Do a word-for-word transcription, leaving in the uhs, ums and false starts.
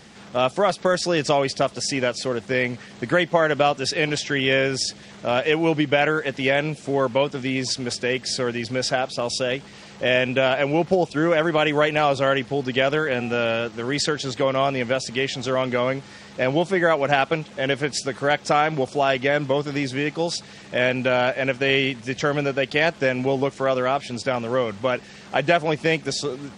Uh, for us personally, it's always tough to see that sort of thing. The great part about this industry is uh, it will be better at the end for both of these mistakes or these mishaps, I'll say. And uh, and we'll pull through. Everybody right now is already pulled together, and the, the research is going on, the investigations are ongoing, and we'll figure out what happened. And if it's the correct time, we'll fly again, both of these vehicles. And uh, and if they determine that they can't, then we'll look for other options down the road. But I definitely think this